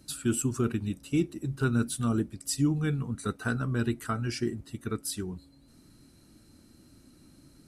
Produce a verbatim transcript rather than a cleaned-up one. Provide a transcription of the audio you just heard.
für Souveränität, internationale Beziehungen und lateinamerikanische Integration.